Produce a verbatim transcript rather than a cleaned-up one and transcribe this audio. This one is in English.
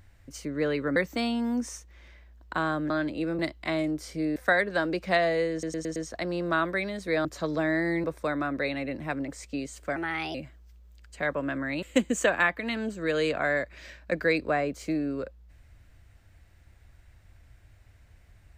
to really remember things, um, even and to refer to them, because I mean, mom brain is real. To learn before mom brain, I didn't have an excuse for my terrible memory. So acronyms really are a great way to